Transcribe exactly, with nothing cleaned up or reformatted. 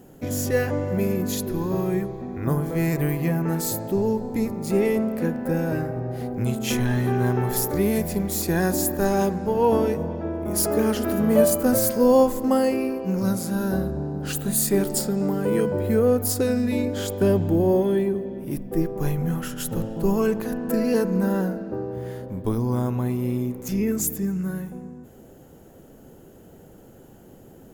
Мечтою, но верю я, наступит день, когда нечаянно мы встретимся с тобой, и скажут вместо слов мои глаза, что сердце мое бьется лишь тобою. И ты поймешь, что только ты одна была моей единственной.